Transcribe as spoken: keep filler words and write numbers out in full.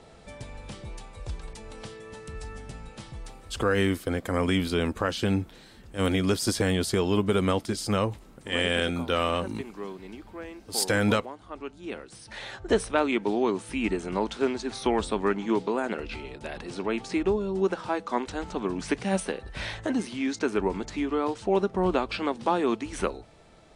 It's grave, and it kind of leaves an impression. And when he lifts his hand, you'll see a little bit of melted snow. And um, stand up. one hundred years. This valuable oil seed is an alternative source of renewable energy that is rapeseed oil with a high content of erucic acid and is used as a raw material for the production of biodiesel.